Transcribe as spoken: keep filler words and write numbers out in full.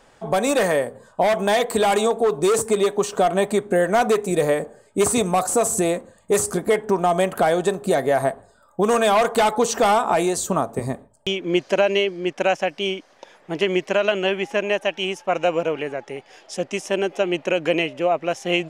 बनी रहे और नए खिलाड़ियों को देश के लिए कुछ करने की प्रेरणा देती रहे, इसी मकसद से इस क्रिकेट टूर्नामेंट का आयोजन किया गया है। उन्होंने और क्या कुछ कहा, आइए सुनाते हैं। मित्राने मित्रासाठी म्हणजे मित्राला न विसरण्यासाठी ही स्पर्धा भरवली जाते। सतीश सनदचा मित्र गणेश जो आपला शहीद